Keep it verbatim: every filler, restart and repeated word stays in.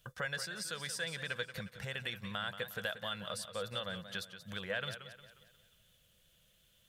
apprentices. So we're seeing a bit of a competitive market for that one, I suppose, not on just Willie Adams.